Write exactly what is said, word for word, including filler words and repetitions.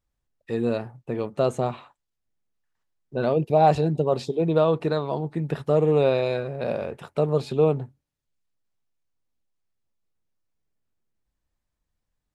ايه ده، انت جاوبتها صح. ده انا قلت بقى عشان انت برشلوني بقى وكده بقى ممكن تختار آه، تختار برشلونة.